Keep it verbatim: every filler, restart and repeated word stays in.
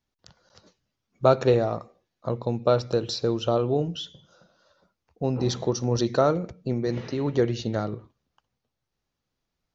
Va crear, al compàs dels seus àlbums, un discurs musical inventiu i original.